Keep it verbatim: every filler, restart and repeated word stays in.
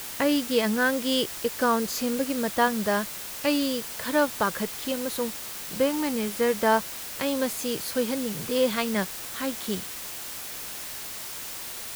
ꯑꯩꯒꯤ ꯑꯉꯥꯡꯒꯤ ꯑꯦꯀꯥꯎꯟꯠ ꯁꯦꯝꯕꯒꯤ ꯃꯇꯥꯡꯗ ꯑꯩ ꯈꯔ ꯄꯥꯈꯠꯈꯤ ꯑꯃꯁꯨꯡ ꯕꯦꯡꯛ ꯃꯦꯅꯦꯖꯔꯗ ꯑꯩ ꯃꯁꯤ ꯁꯣꯏꯍꯟꯅꯤꯡꯗꯦ ꯍꯥꯏꯅ ꯍꯥꯏꯈꯤ꯫